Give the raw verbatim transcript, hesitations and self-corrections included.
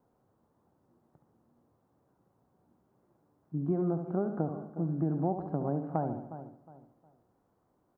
где в настройках у сбербокса wi fi